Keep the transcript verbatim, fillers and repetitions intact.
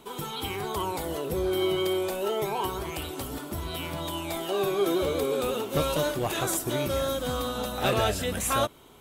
فقط وحصريا على